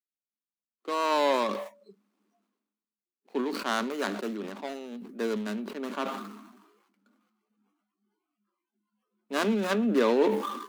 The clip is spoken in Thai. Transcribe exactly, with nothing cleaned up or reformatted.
ก็คุณลูกค้าไม่อยากจะอยู่ในห้องเดิมนั้นใช่ไหมครับงั้นงั้นเดี๋ยว